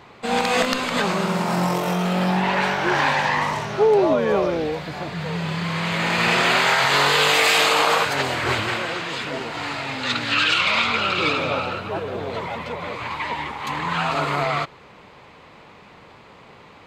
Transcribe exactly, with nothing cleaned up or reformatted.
Oj, oj.